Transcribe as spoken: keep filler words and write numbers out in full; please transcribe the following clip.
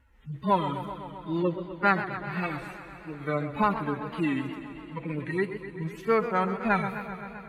Holmes looked back at the house, looked down the pocket of the key, opened the gate, and still found the path.